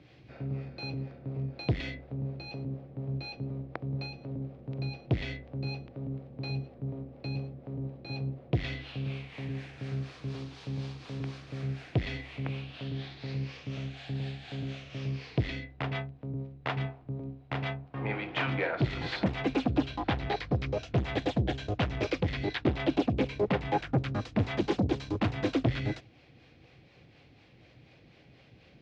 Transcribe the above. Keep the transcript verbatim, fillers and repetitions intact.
Maybe two gases.